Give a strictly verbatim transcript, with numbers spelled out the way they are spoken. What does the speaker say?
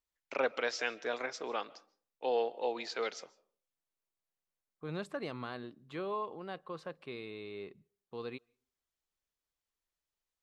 represente al restaurante o, o viceversa. Pues no estaría mal. Yo una cosa que podría